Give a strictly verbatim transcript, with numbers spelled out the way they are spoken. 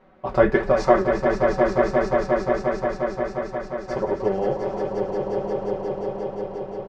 与えてくださるそのことを